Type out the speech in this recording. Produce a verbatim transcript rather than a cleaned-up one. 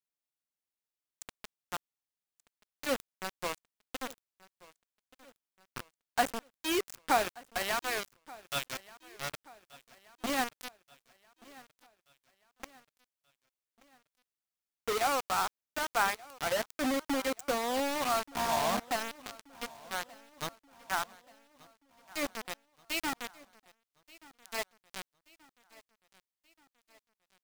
Altså, iskoldt, og jeg var jo mere så jeg var bare så bange, og jeg kunne lidt ikke sove, og så